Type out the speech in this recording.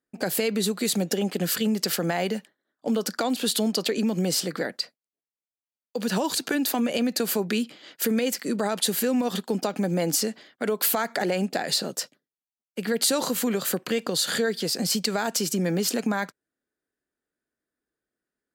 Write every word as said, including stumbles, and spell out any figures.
cafébezoekjes met drinkende vrienden te vermijden, omdat de kans bestond dat er iemand misselijk werd. Op het hoogtepunt van mijn emetofobie vermeed ik überhaupt zoveel mogelijk contact met mensen, waardoor ik vaak alleen thuis zat. Ik werd zo gevoelig voor prikkels, geurtjes en situaties die me misselijk maakten.